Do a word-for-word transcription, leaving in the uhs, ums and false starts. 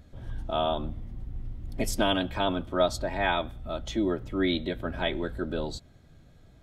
Um, it's not uncommon for us to have uh, two or three different height wicker bills.